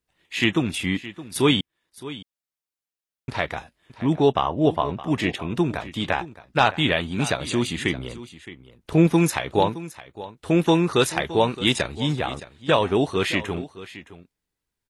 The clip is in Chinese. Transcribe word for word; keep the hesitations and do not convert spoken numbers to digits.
是动区，所以所以态感。如果把卧房布置成动感地带，那必然影响休息睡眠。通风采光，通风和采光也讲阴阳，要柔和适中。